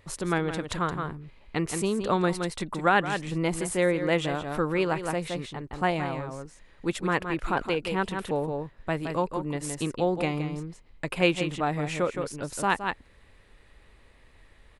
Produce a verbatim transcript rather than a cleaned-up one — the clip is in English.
just a moment of time, and seemed almost to grudge the necessary leisure for relaxation and play hours, which might be partly accounted for by the awkwardness in all games, occasioned by her shortness of sight.